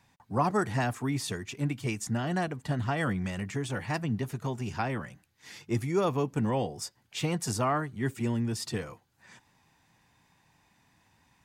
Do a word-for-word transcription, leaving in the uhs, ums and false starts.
Robert Half research indicates nine out of ten hiring managers are having difficulty hiring. If you have open roles, chances are you're feeling this too.